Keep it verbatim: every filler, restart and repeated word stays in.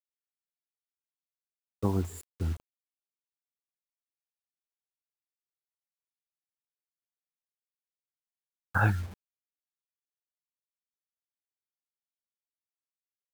そうですよね。はい。